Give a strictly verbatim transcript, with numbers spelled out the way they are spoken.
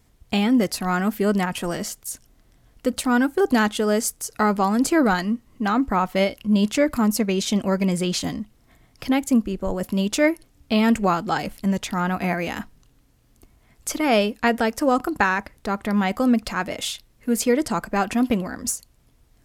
and the Toronto Field Naturalists. The Toronto Field Naturalists are a volunteer-run, nonprofit nature conservation organization, connecting people with nature and wildlife in the Toronto area. Today, I'd like to welcome back Doctor Michael McTavish, who is here to talk about jumping worms.